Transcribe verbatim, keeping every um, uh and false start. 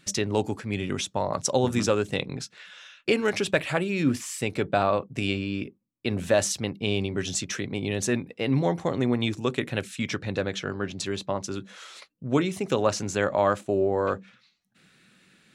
in local community response, all of mm-hmm. these other things. In retrospect, how do you think about the investment in emergency treatment units? And, and more importantly, when you look at kind of future pandemics or emergency responses, what do you think the lessons there are for